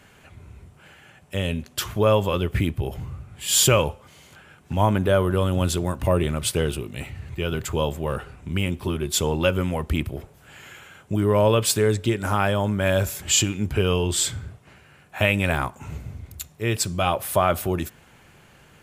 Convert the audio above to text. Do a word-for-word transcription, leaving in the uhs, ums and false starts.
and twelve other people. So mom and dad were the only ones that weren't partying upstairs with me. The other twelve were, me included, so eleven more people. We were all upstairs getting high on meth, shooting pills, hanging out. It's about five forty.